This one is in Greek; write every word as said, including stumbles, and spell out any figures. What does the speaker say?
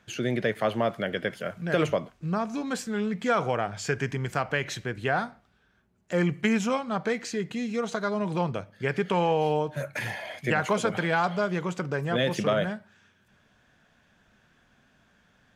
σου δίνει και τα υφασμάτινα και τέτοια. Ναι. Τέλος πάντων. Να δούμε στην ελληνική αγορά σε τι τιμή θα παίξει, παιδιά. Ελπίζω να παίξει εκεί γύρω στα εκατόν ογδόντα. Γιατί το διακόσια τριάντα, διακόσια τριάντα εννιά ναι, πόσο είναι.